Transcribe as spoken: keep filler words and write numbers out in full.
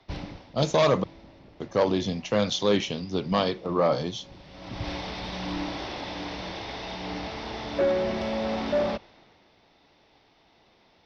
I thought about difficulties in translation that might arise.